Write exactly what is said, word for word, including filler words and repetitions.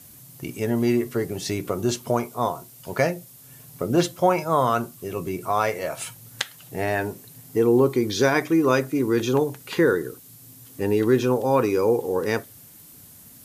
the intermediate frequency from this point on, okay? From this point on, it'll be I F. And it'll look exactly like the original carrier and the original audio or amp